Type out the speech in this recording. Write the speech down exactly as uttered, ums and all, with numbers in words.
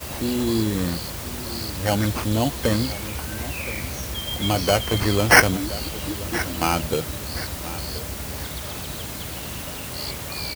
que realmente não tem uma data de lançamento nada.